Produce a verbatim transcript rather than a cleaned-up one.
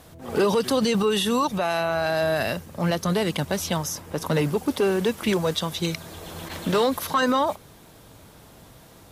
Le retour des beaux jours, bah, on l'attendait avec impatience, parce qu'on a eu beaucoup de, de pluie au mois de janvier. Donc, vraiment,